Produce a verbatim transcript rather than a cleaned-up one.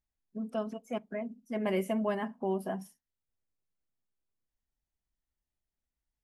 Entonces siempre se merecen buenas cosas.